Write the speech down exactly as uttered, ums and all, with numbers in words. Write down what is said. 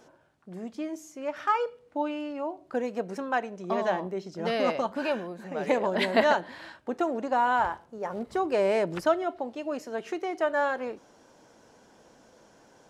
뉴진스의 하이보이요? 그래 이게 무슨 말인지 이해가 잘 안 되시죠? 네, 그게 무슨 말이에요? 이게 뭐냐면 보통 우리가 양쪽에 무선 이어폰 끼고 있어서 휴대전화를